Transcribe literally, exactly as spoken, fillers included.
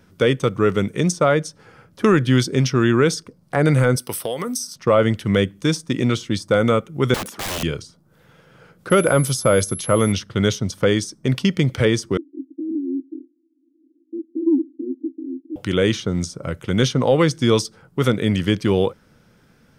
data-driven insights to reduce injury risk and enhance performance, striving to make this the industry standard within three years. Kurt emphasized the challenge clinicians face in keeping pace with populations. A clinician always deals with an individual.